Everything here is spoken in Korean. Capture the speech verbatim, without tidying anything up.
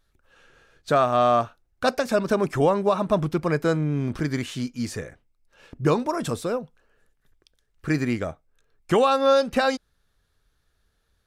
자, 까딱 잘못하면 교황과 한판 붙을 뻔했던 프리드리히 이 세. 명분을 줬어요. 프리드리히가. 교황은 태양